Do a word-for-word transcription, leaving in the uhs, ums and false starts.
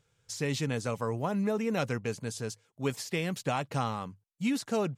Cision has over one million other businesses with Stamps dot com. Use code